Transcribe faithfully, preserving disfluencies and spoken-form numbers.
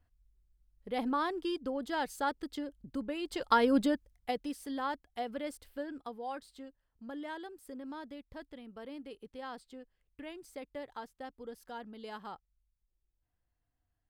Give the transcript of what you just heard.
रहमान गी दो ज्हार सत्त च दुबई च आयोजत एतिसलात एवरेस्ट फिल्म अवार्ड्स च मलयालम सिनेमा दे ठत्तरें ब'रें दे इतिहास च ट्रेंडसेटर आस्तै पुरस्कार मिलेआ हा।